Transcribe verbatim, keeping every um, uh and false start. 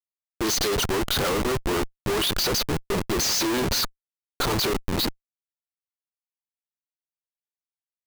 His stage works, however, were more successful than his serious concert music.